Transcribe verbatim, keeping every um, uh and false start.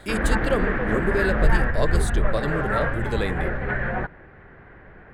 ఈ చిత్రం రెండువేల పది ఆగస్టు పదమూడున విడుదలైంది.